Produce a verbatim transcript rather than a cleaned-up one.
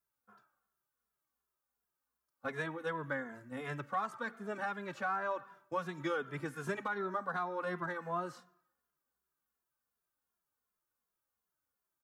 Like they were, they were barren. And the prospect of them having a child wasn't good, because does anybody remember how old Abraham was?